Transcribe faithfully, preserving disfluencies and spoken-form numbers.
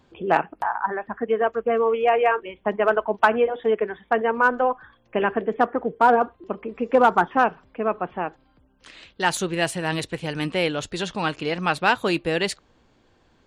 Claro. A, a las agencias de la propiedad inmobiliaria me están llamando compañeros, oye, que nos están llamando, que la gente está preocupada, porque ¿qué, qué va a pasar? ¿Qué va a pasar? Las subidas se dan especialmente en los pisos con alquiler más bajo y peores